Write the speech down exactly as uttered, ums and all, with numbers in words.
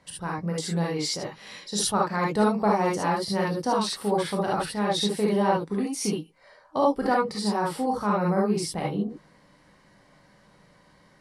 spraak met journalisten. Ze sprak haar dankbaarheid uit naar de taskforce van de Australische federale politie. Ook bedankte ze haar voorganger Maurice Payne